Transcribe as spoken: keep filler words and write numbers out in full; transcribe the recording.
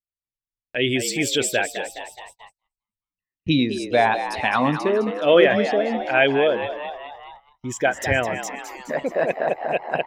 He's he's just that good. He's that talented? Oh, yeah. I would. He's got He's talent. talent.